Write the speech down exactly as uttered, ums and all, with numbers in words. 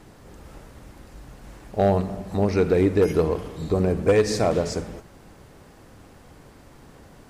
On može da ide do, do nebesa, da se